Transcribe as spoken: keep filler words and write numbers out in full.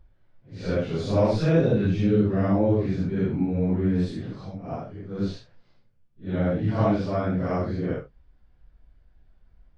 et cetera. So I'll say that the judo groundwork is a bit more realistic to combat because, you know, you can't just land the guard because you get